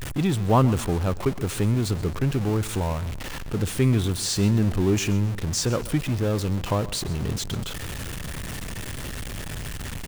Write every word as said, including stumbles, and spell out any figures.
It is wonderful how quick the fingers of the printer boy fly, but the fingers of sin and pollution can set up fifty thousand types in an instant.